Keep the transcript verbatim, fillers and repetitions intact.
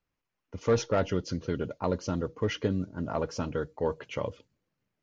The first graduates included Alexander Pushkin and Alexander Gorchakov.